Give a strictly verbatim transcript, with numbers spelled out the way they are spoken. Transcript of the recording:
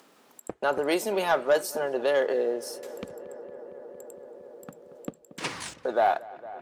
Now the reason we have redstone under there is for that.